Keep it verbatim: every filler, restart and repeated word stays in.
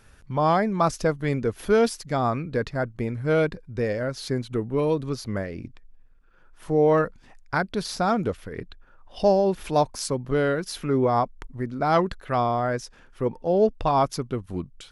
Mine must have been the first gun that had been heard there since the world was made, for at the sound of it, whole flocks of birds flew up with loud cries from all parts of the wood.